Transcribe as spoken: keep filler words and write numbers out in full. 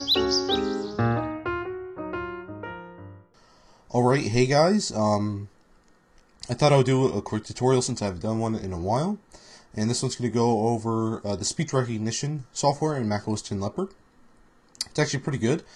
Alright, hey guys, um, I thought I would do a quick tutorial since I haven't done one in a while, and this one's going to go over uh, the speech recognition software in macOS ten Leopard. It's actually pretty good.